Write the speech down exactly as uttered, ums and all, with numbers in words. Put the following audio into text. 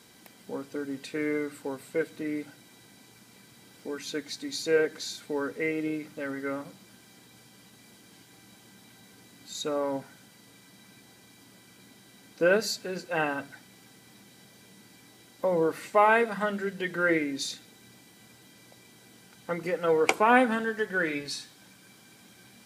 four thirty-two, four fifty, four sixty-six, four eighty, there we go. So this is at over five hundred degrees. I'm getting over five hundred degrees